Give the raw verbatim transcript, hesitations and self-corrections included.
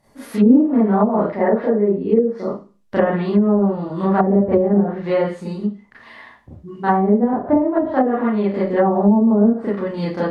Firme, não, eu quero fazer isso. Pra mim não, não vale a pena viver assim. Mas tem uma história bonita, é um romance bonito.